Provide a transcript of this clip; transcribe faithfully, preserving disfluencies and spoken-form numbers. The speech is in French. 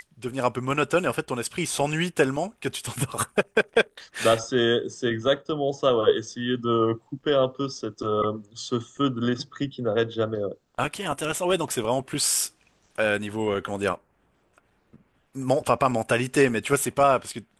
devenir un peu monotone et en fait ton esprit il s'ennuie tellement que tu t'endors. Bah, c'est, c'est exactement ça, ouais. Essayer de couper un peu cette, euh, ce feu de l'esprit qui n'arrête jamais, ouais. Ok, intéressant. Ouais, donc c'est vraiment plus euh, niveau, euh, comment dire, men- enfin pas mentalité, mais tu vois, c'est pas parce que